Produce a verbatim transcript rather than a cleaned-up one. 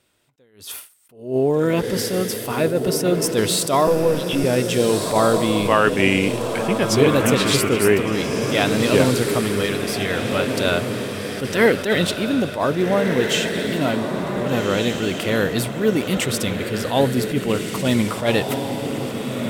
There's four episodes, five episodes. There's Star Wars, G I. Joe, Barbie. Barbie. I think that's Maybe it. That's it. Just, just those three. three. Yeah, and then the yeah. other ones are coming later this year. But uh, but they're they're even the Barbie one, which you know, whatever. I didn't really care. Is really interesting because all of these people are claiming credit